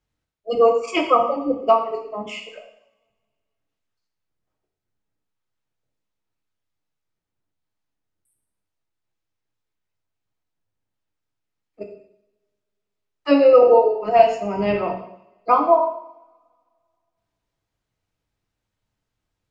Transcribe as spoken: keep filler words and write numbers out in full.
那个气氛烘托不到那个地方去了。对对对，我我不太喜欢那种。然后